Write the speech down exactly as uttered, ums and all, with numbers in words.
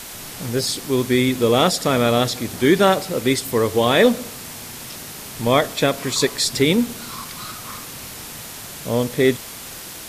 And this will be the last time I'll ask you to do that, at least for a while. Mark chapter sixteen, on page